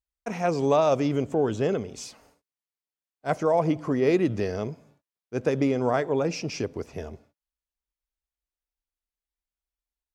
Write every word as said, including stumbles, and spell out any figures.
God has love even for His enemies. After all, He created them that they be in right relationship with Him.